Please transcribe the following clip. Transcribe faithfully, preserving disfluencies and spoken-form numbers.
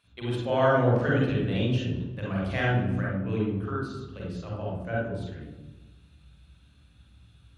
It was far more primitive and ancient than my Camden friend William Kurtz's place up on Federal Street.